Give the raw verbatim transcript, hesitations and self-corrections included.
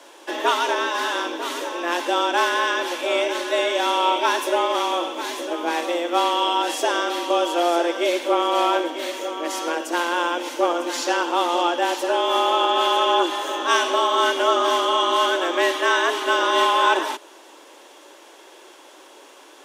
ندارم این لیاقت را، ولی واسم بزرگی کن، قسمتم کن شهادت را. امانون من النار.